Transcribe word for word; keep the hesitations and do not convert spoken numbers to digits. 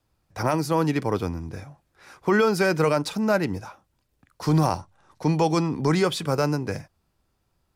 당황스러운 일이 벌어졌는데요. 훈련소에 들어간 첫날입니다. 군화, 군복은 무리 없이 받았는데